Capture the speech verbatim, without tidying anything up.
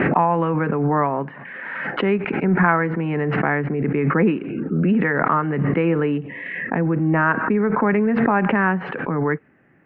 all over the world. Jake empowers me and inspires me to be a great leader on the daily. I would not be recording this podcast or working